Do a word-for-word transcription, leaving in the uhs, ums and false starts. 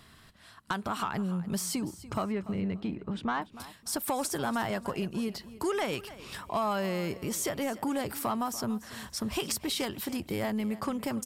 andre har en massiv påvirkende energi hos mig, så forestiller jeg mig, at jeg går ind i et guldæg. Og øh, jeg ser det her guldæg for mig som, som helt specielt, fordi det er nemlig kun gennem